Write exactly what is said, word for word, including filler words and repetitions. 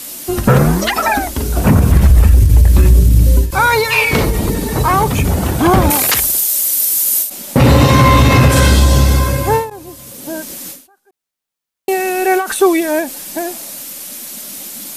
Ouch! Relaksuję.